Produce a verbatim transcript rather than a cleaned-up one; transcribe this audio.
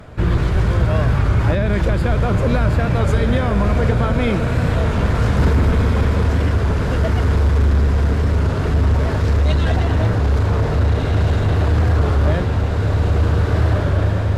Ayan, nagsa-shoutout sila. Shoutout sa inyo, mga taga-Pami.